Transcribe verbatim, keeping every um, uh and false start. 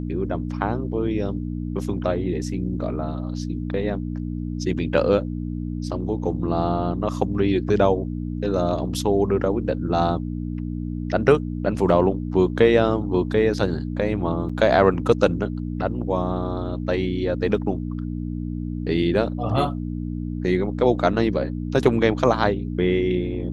kiểu đàm phán với um, với phương Tây để xin gọi là xin cái um, xin viện trợ, xong cuối cùng là nó không đi được tới đâu. Thế là ông Xô đưa ra quyết định là đánh trước, đánh phủ đầu luôn, vừa cái uh, vừa cái sao nhỉ? cái mà cái Aaron Curtin á, đánh qua tây tây Đức luôn. Thì đó, thì, uh-huh. thì cái, cái bối cảnh nó như vậy. Nói chung game khá là hay về